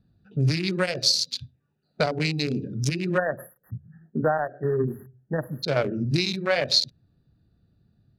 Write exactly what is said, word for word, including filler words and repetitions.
the rest that we need, the rest that is necessary, the rest